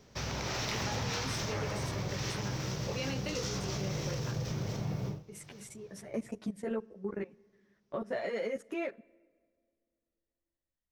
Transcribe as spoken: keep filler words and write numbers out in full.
Obviamente les exige fuerza. Es que sí, o sea, es que ¿a quién se le ocurre? O sea, es que